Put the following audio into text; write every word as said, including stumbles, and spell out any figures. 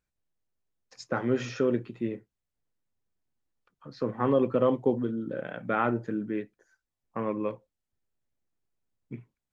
تستحملش الشغل الكتير. سبحان اللي كرمكم بال- بقعدة البيت. سبحان الله.